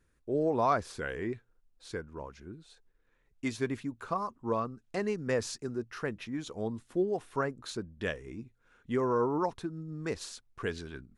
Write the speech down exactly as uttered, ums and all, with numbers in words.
"All I say," said Rogers, "is that if you can't run any mess in the trenches on four francs a day, you're a rotten mess president."